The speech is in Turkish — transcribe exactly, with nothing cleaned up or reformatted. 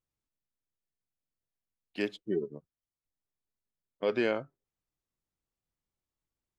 Geçmiyorum. Hadi ya.